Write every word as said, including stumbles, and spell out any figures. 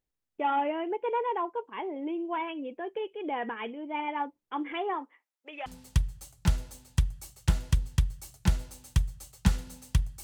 Trời ơi, mấy cái đó nó đâu có phải là liên quan gì tới cái cái đề bài đưa ra đâu. Ông thấy không? Bây giờ